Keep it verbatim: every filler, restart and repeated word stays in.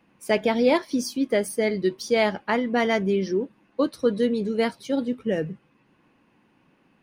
Sa carrière fit suite à celle de Pierre Albaladejo, autre demi d'ouverture du club.